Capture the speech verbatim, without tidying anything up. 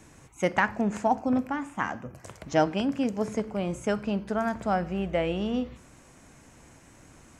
Você tá com foco no passado, de alguém que você conheceu, que entrou na tua vida aí